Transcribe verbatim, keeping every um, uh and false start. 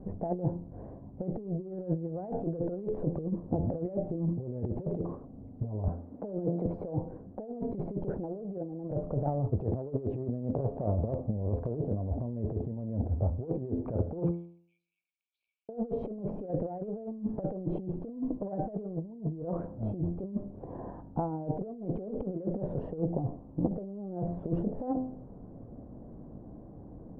Стали эту идею развивать и готовить супы, отправлять им. Оля рецептик дала? Полностью все. Полностью всю технологию она нам рассказала. Технология, очевидно, непростая, да? Ну, расскажите нам основные такие моменты. Так, вот есть картошка. Овощи мы все отвариваем, потом чистим, отвариваем в мундирах, чистим, а трем на терке в электросушилку. Вот они у нас сушатся.